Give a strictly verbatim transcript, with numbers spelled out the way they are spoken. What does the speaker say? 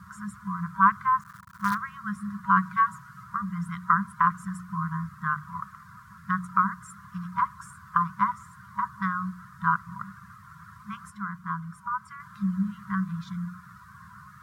Access Florida podcast, wherever you listen to podcasts, or visit arts access florida dot org. That's arts, A X I S F L dot org. Thanks to our founding sponsor, Community Foundation.